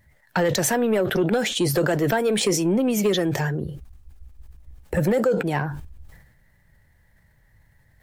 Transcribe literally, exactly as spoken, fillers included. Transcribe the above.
ale czasami miał trudności z dogadywaniem się z innymi zwierzętami. Pewnego dnia